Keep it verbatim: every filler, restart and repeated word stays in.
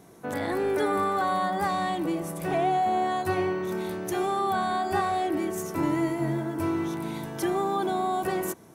Denn du allein bist herrlich, du allein bist würdig, du nur bist